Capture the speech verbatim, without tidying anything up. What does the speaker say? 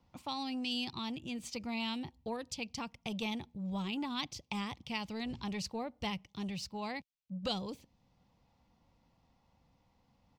following me on Instagram or TikTok. Again, why not? At Catherine underscore Beck underscore both.